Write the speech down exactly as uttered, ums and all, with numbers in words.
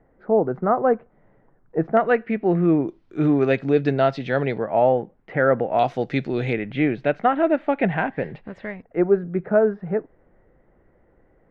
told. It's not like it's not like people who who like lived in Nazi Germany were all terrible, awful people who hated Jews. That's not how that fucking happened. That's right. It was because Hitler